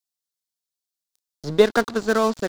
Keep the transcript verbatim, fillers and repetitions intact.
сбер как поздоровался